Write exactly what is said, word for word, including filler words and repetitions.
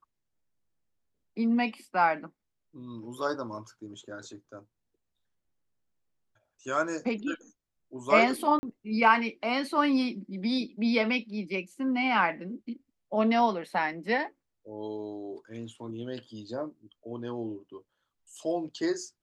İnmek isterdim. Hmm, uzay da mantıklıymış gerçekten. Yani peki uzay en son yani en son bir bir yemek yiyeceksin, ne yerdin? O ne olur sence? Oo, en son yemek yiyeceğim. O ne olurdu? Son kez